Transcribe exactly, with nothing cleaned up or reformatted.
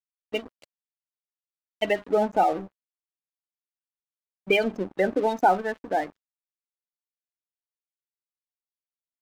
É Bento Gonçalves. Bento. Bento Gonçalves é a cidade.